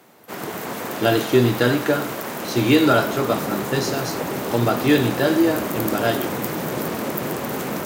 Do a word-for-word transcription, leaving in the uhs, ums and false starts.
La legión itálica, siguiendo a las tropas francesas, combatió en Italia en Varallo.